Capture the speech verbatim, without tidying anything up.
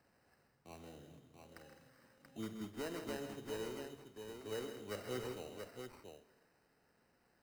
Amen. Amen. We begin again today, today great rehearsal, rehearsal.